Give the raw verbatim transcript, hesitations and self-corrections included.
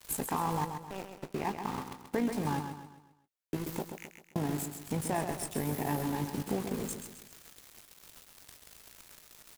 cigar-like shape the Abarth bring to mind in service during the early nineteen forties.